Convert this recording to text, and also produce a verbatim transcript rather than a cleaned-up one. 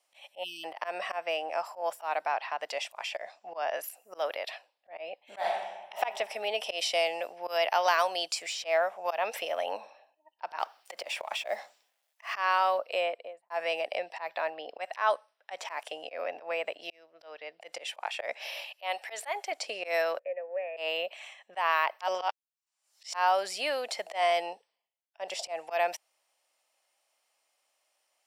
And I'm having a whole thought about how the dishwasher was loaded, right? Right. Effective communication would allow me to share what I'm feeling about the dishwasher, how it is having an impact on me without attacking you in the way that you loaded the dishwasher, and present it to you in a way that allows you to then understand what I'm